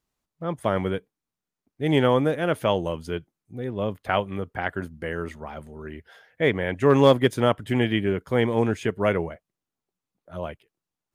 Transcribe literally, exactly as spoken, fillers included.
I'm fine with it. And, you know, and the N F L loves it. They love touting the Packers-Bears rivalry. Hey, man, Jordan Love gets an opportunity to claim ownership right away. I like it.